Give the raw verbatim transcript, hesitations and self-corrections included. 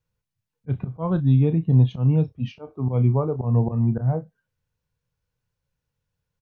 اتفاق دیگری که نشانی از پیشرفت والیبال بانوان می‌دهد